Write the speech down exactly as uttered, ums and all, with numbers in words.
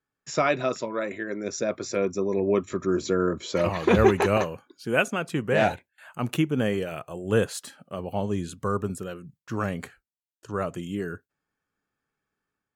side hustle right here in this episode's a little Woodford Reserve. So oh, there we go. See, that's not too bad. Yeah. I'm keeping a uh, a list of all these bourbons that I've drank throughout the year.